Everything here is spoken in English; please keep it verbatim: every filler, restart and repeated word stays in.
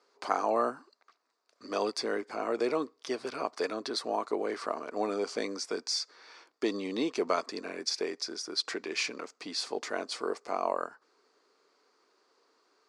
power, military power, they don't give it up. They don't just walk away from it. One of the things that's been unique about the United States is this tradition of peaceful transfer of power.